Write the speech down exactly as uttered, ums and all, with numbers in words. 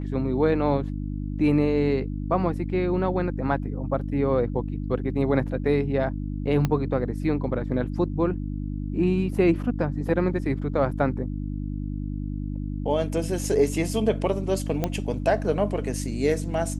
que son muy buenos. Tiene, vamos a decir que una buena temática, un partido de hockey, porque tiene buena estrategia, es un poquito agresivo en comparación al fútbol y se disfruta, sinceramente se disfruta bastante. O entonces, eh, si es un deporte entonces con mucho contacto, ¿no? Porque si es más